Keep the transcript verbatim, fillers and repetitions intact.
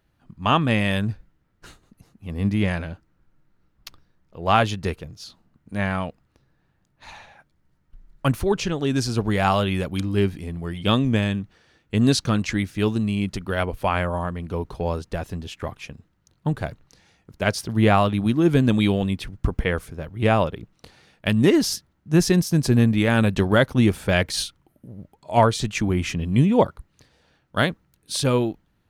my man in Indiana, Elijah Dickens. Now, unfortunately, this is a reality that we live in where young men in this country feel the need to grab a firearm and go cause death and destruction. Okay. If that's the reality we live in, then we all need to prepare for that reality. And this this instance in Indiana directly affects our situation in New York, right? So